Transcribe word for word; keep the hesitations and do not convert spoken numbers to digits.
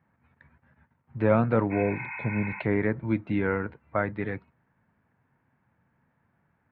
The underworld communicated with the earth by direct